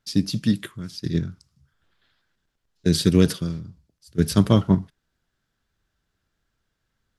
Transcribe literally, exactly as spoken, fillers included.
c'est typique, quoi. C'est, euh, ça doit être, euh, ça doit être sympa, quoi.